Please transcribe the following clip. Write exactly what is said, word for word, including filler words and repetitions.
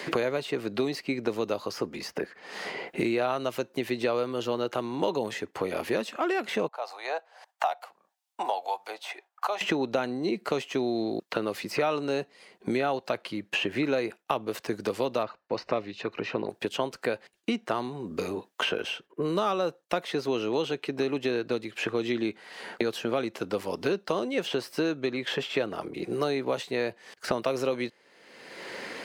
pojawia się w duńskich dowodach osobistych. Ja nawet nie wiedziałem, że one tam mogą się pojawiać, ale jak się okazuje, tak mogło być. Kościół Danii, kościół ten oficjalny, miał taki przywilej, aby w tych dowodach postawić określoną pieczątkę i tam był krzyż. No ale tak się złożyło, że kiedy ludzie do nich przychodzili i otrzymywali te dowody, to nie wszyscy byli chrześcijanami. No i właśnie chcą tak zrobić,